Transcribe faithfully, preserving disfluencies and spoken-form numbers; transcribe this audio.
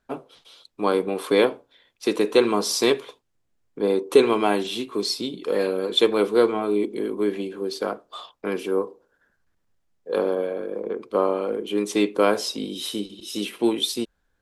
moi et mon frère. C'était tellement simple, mais tellement magique aussi. Euh, j'aimerais vraiment re- euh, revivre ça un jour. Euh, bah, je ne sais pas si, si, si je peux, si